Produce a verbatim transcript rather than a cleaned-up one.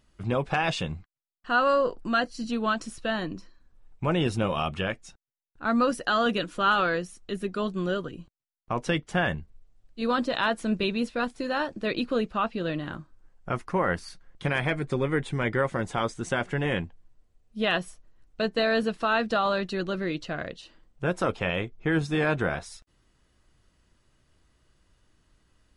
No passion. How much did you want to spend? Money is no object. Our most elegant flowers is the golden lily. I'll take ten. You want to add some baby's breath to that? They're equally popular now. Of course. Can I have it delivered to my girlfriend's house this afternoon? Yes, but there is a five dollar delivery charge. That's okay. Here's the address.